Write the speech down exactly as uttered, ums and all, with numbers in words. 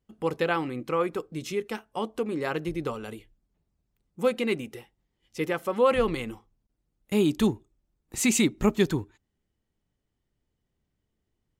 porterà un introito di circa otto miliardi di dollari. Voi che ne dite? Siete a favore o meno? Ehi tu! Sì sì, proprio tu!